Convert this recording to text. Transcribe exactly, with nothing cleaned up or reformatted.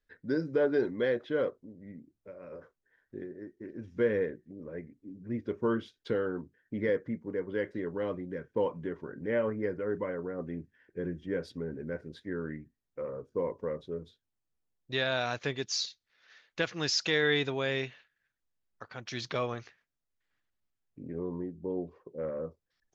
this doesn't match up. Uh, it, it's bad. Like at least the first term, he had people that was actually around him that thought different. Now he has everybody around him that is yes men, and that's a scary uh, thought process. Yeah, I think it's definitely scary the way our country's going. You know what I mean? Both. Uh,